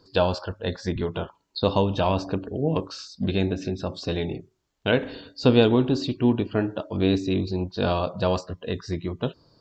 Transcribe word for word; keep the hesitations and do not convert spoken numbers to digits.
JavaScript executor. So how JavaScript works behind the scenes of Selenium, right? So we are going to see two different ways using uh, JavaScript executor.